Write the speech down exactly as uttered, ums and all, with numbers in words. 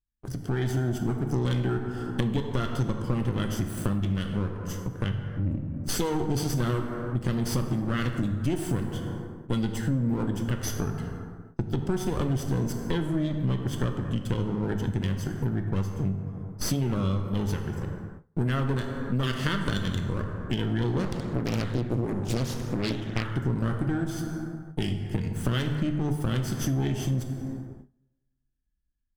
with appraisers, work with the lender, and get that to the point of actually funding that mortgage, okay? Mm-hmm. So this is now becoming something radically different than the true mortgage expert. The person who understands every microscopic detail of a mortgage and can answer every question, seen it all, knows everything. We're now going to not have that anymore in a real way. We're going to have people who are just great practical marketers. They can find people, find situations,